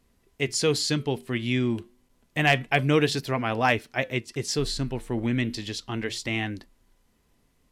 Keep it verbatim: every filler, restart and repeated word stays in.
it's so simple for you, and I've I've noticed it throughout my life. I it's it's so simple for women to just understand